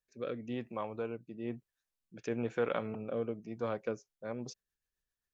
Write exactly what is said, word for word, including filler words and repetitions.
تبقى جديد مع مدرب جديد، بتبني فرقة من أول وجديد وهكذا، فاهم؟ بس